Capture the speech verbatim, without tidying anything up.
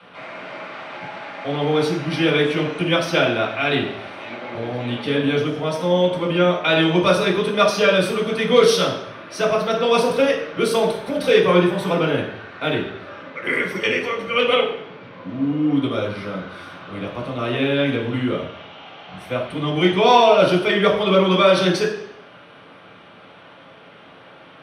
On envoie essayer de bouger avec Anthony Martial. Allez, bon, nickel, bien joué pour l'instant, tout va bien. Allez, on repasse avec Anthony Martial sur le côté gauche. C'est reparti maintenant, on va centrer. Le centre, contré par le défenseur albanais. Allez, allez, faut y aller, faut récupérer le ballon. Ouh, dommage. Bon, il est reparti en arrière, il a voulu euh, faire tourner en brique. Oh là, j'ai failli lui reprendre le ballon, dommage avec cette